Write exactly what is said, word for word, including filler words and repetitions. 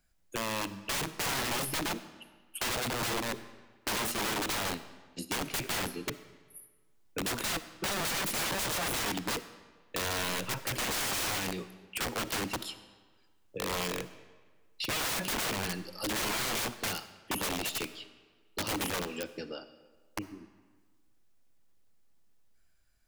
dört tane izledim. Sonra da bazı şeyleri daha izledim. Tekrar izledim. Bakışım şahsen gibi. E, hakikaten yani çok otantik. E, şey hakikaten yani acaba çok da güzelleşecek. Daha güzel olacak ya da.